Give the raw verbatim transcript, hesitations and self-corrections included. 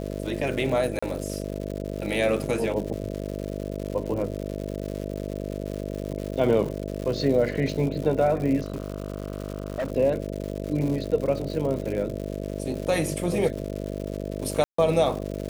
Falei que era bem mais, né? Mas também era outra ocasião. Papo, papo reto. Ah, meu, assim, eu acho que a gente tem que tentar ver isso até o início da próxima semana, tá ligado? Sim, tá aí, tipo assim, meu, os caras falaram, não,